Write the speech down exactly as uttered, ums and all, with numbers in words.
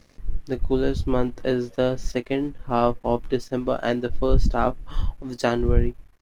The coolest month is the second half of December and the first half of January.